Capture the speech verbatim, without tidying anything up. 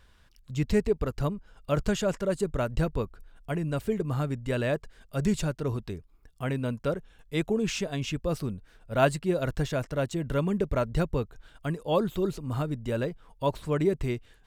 जिथे ते प्रथम अर्थशास्त्राचे प्राध्यापक आणि नफील्ड महाविद्यालयात अधिछात्र होते आणि नंतर एकोणीसशे ऐंशी पासून राजकीय अर्थशास्त्राचे ड्रमंड प्राध्यापक आणि ऑल सोल्स महाविद्यालय, ऑक्सफर्ड येथे